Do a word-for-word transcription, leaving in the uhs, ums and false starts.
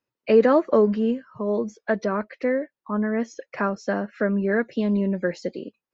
Adolf Ogi holds a Doctor Honoris Causa from European University.